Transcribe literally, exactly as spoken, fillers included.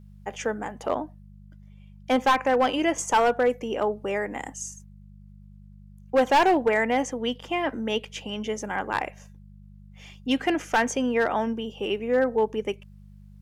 detrimental. In fact, I want you to celebrate the awareness. Without awareness, we can't make changes in our life. You confronting your own behavior will be the